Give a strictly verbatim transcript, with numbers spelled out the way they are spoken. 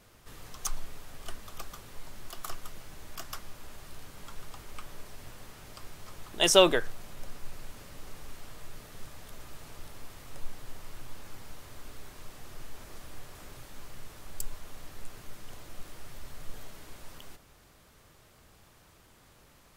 Nice ogre.